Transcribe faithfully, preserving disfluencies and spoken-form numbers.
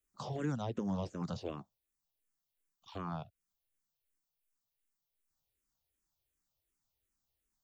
変わりはないと思いますね、私は。はい。